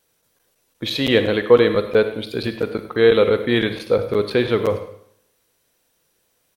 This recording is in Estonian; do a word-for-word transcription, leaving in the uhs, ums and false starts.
Kui siiani oli kolimata jätmist esitatud kui eelarve piiridest lähtuvat seisukohta.